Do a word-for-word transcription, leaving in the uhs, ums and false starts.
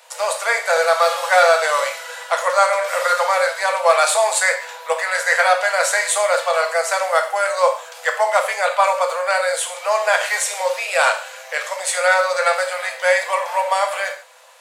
dos treinta de la madrugada de hoy. Acordaron retomar el diálogo a las once, lo que les dejará apenas seis horas para alcanzar un acuerdo que ponga fin al paro patronal en su nonagésimo día. El comisionado de la Major League Baseball, Rob Manfred,